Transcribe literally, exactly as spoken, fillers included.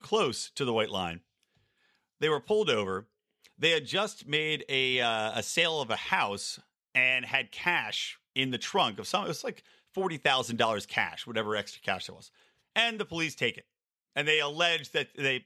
close to the white line. They were pulled over. They had just made a uh, a sale of a house and had cash in the trunk of some. It was like forty thousand dollars cash, whatever extra cash there was. And the police take it. And they allege that they